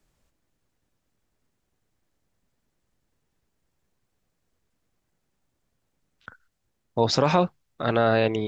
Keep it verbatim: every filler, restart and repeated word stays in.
هو بصراحة أنا يعني